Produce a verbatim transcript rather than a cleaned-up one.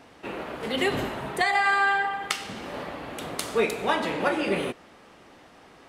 Ta-da! Wait, Wenjin, what are you gonna eat?